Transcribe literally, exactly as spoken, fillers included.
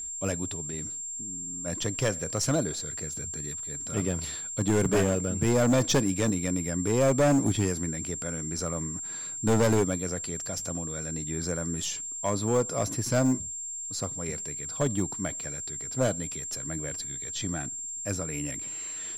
a legutóbbi meccsen kezdett. Azt hiszem először kezdett egyébként. A, igen. A Győrben. bé el-ben. bé el meccsen, igen, igen, igen, bé el-ben, úgyhogy ez mindenképpen önbizalom növelő, meg ez a két Kastamonu elleni győzelem is az volt. Azt hiszem, a szakmai értékét hagyjuk, meg kellett őket verni, kétszer megvertük őket simán. Ez a lényeg.